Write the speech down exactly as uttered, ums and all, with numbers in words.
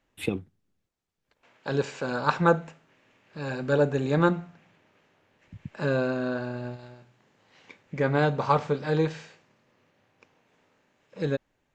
يلا. ألف آه، أحمد. آه، بلد اليمن. آه، جماد بحرف الألف.